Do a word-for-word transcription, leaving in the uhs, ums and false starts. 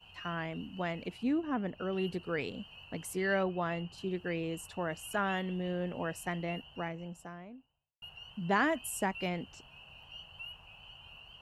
time when if you have an early degree, like zero, one, two degrees, Taurus sun, moon, or ascendant, rising sign, that second